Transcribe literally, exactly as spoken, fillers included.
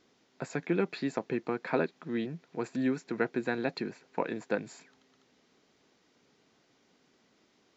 A circular piece of paper coloured green was used to represent lettuce for instance.